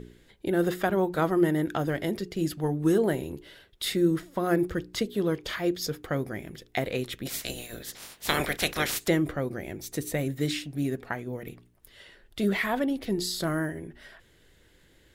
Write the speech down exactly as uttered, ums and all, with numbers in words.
You know, the federal government and other entities were willing to fund particular types of programs at H B C Us, some particular STEM programs, to say this should be the priority. Do you have any concern